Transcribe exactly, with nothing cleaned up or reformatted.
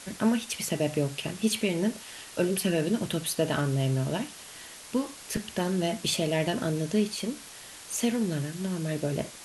ama hiçbir sebep yokken, hiçbirinin ölüm sebebini otopside de anlayamıyorlar. Bu tıptan ve bir şeylerden anladığı için serumlara normal böyle